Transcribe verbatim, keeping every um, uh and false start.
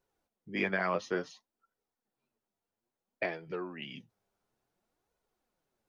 the analysis, and the read.